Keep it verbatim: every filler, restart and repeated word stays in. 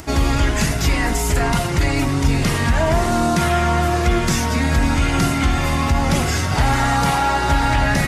Can't stop thinking of you. I